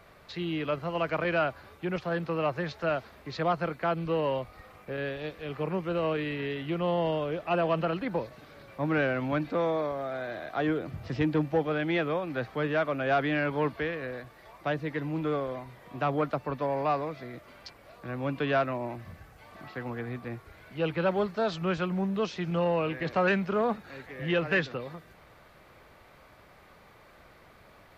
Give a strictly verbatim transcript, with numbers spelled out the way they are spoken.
Sí, lanzado la carrera y uno está dentro de la cesta y se va acercando eh, el cornúpedo y, y uno ha de aguantar el tipo. Hombre, en el momento eh, hay, se siente un poco de miedo, después ya cuando ya viene el golpe eh, parece que el mundo da vueltas por todos lados y en el momento ya no, no sé cómo que decirte. Y el que da vueltas no es el mundo, sino el que está dentro el que y el cesto. Dentro.